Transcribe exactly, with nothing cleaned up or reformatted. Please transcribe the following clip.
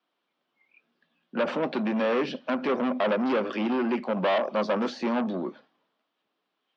La fonte des neiges interrompt à la mi-avril les combats dans un océan boueux.